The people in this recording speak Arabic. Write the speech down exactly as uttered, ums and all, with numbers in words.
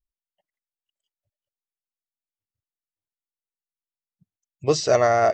بص انا